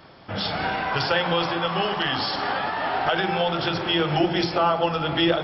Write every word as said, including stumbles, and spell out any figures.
The same was in the movies. I didn't want to just be a movie star, I wanted to be a